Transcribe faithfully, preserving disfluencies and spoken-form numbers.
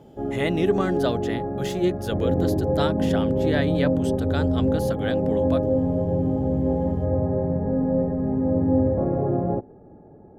हें निर्माण जावचें अशी एक जबरदस्त तांक श्यामची आई ह्या पुस्तकांत आमकां सगळ्यांक पळोवपाक